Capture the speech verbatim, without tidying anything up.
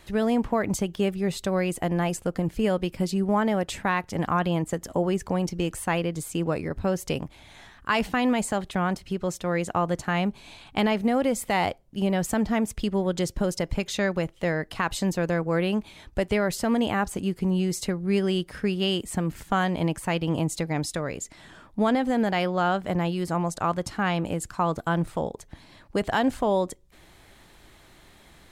It's really important to give your stories a nice look and feel because you want to attract an audience that's always going to be excited to see what you're posting. I find myself drawn to people's stories all the time. And I've noticed that, you know, sometimes people will just post a picture with their captions or their wording, but there are so many apps that you can use to really create some fun and exciting Instagram stories. One of them that I love and I use almost all the time is called Unfold. With Unfold,